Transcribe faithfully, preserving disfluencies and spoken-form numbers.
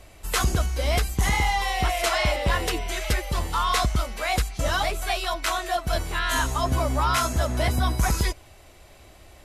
I'm the best. Hey. My swag got me different from all the rest. Yep. They say I'm one of a kind, overall the best. I'm fresh.